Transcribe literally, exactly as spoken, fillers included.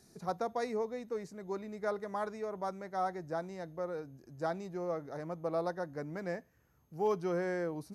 हाथापाई हो गई तो इसने गोली निकाल के मार दी और बाद में कहा कि जानी अकबर जानी जो अहमद बलाला का गनमैन है वो जो है उसने